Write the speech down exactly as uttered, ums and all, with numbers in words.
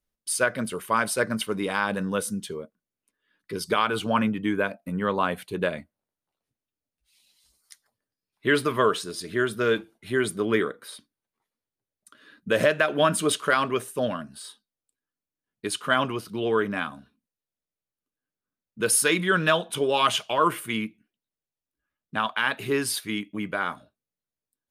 seconds or five seconds for the ad and listen to it, because God is wanting to do that in your life today. Here's the verses. Here's the, here's the lyrics. The head that once was crowned with thorns is crowned with glory now. The Savior knelt to wash our feet. Now at his feet we bow.